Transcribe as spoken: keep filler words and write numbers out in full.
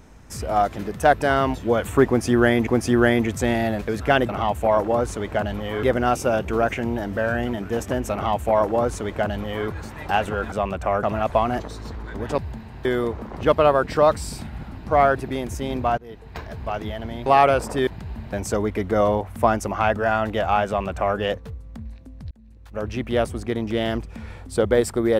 Uh, can detect them, what frequency range, frequency range it's in, and it was kind of how far it was, so we kind of knew, giving us a direction and bearing and distance on how far it was, so we kind of knew as we were on the target coming up on it. Which will to jump out of our trucks prior to being seen by the by the enemy, allowed us to, and so we could go find some high ground, get eyes on the target. But our G P S was getting jammed, so basically we had